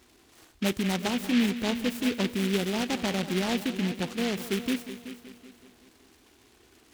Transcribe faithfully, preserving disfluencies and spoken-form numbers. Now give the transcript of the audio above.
με την αβάσιμη υπόθεση ότι η Ελλάδα παραβιάζει την υποχρέωσή της